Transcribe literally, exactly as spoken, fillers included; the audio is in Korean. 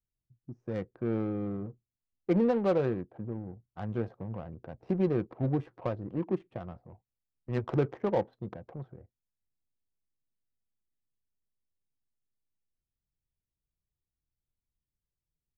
글쎄, 그, 읽는 거를 별로 안 좋아해서 그런 거 아닐까. 티비를 보고 싶어 하지, 읽고 싶지 않아서. 왜냐면 그럴 필요가 없으니까, 평소에.